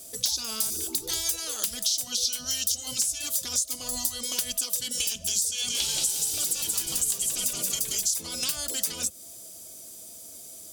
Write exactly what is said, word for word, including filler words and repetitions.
Tell her, make sure she reach home safe, cause tomorrow we might have to make the same. Not even mosquito, not the bitch pan her, because